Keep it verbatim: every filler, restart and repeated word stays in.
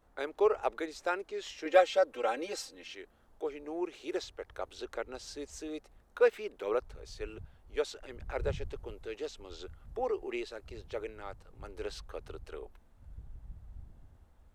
أمۍ کوٚر افغانستان کِس شجاع شاہ درانی یَس نِش کوہ نور ہیرس پٮ۪ٹھ قبضہٕ کرنس سۭتۍ سۭتۍ کٲفی دولت حٲصِل یۄس أمۍ ارداہ شیتھ تہٕ کُنتٲجی ہَس منٛز پوٗرٕ اُڈیسا کِس جگن ناتھ مندرس خٲطرٕ ترٲو۔